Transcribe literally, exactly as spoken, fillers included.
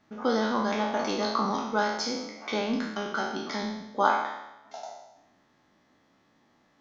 Pueden jugar la partida como Ratchet, Clank o el Capitán Qwark.